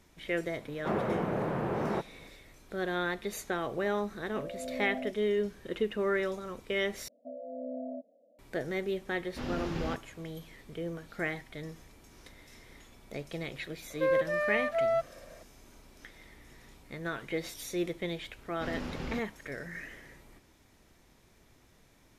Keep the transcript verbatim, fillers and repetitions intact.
Showed that to y'all too. But uh, I just thought, well, I don't just have to do a tutorial, I don't guess. But maybe if I just let them watch me do my crafting, they can actually see that I'm crafting. And not just see the finished product after.